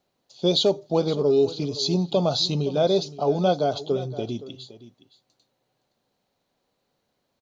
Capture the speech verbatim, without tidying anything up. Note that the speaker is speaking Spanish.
Ceso puede producir síntomas similares a una gastroenteritis.